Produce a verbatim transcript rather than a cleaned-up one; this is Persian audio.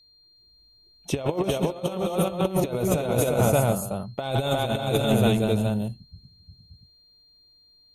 جوابش دادم جلسه جلسه هستم بعداً بعداً زنگ بزنه.